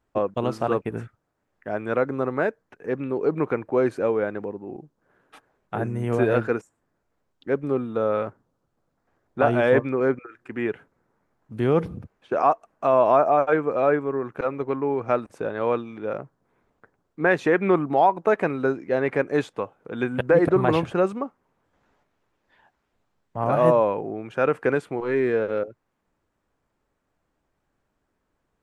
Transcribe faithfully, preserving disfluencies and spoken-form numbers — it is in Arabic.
اه خلاص على بالظبط. كده. يعني راجنر مات، ابنه ابنه كان كويس قوي يعني برضو. عني الس- واحد. اخر الس- ابنه ال لا ايفر. ابنه ابنه الكبير. بيورن. ش- اه اه آي- آي- ايفر والكلام ده كله هلس يعني. هو ال... ماشي، ابنه المعاق ده كان لز... يعني كان قشطه، اللي- الباقي دول ملهمش كماشة لازمه. مع واحد. اه ومش عارف كان اسمه ايه.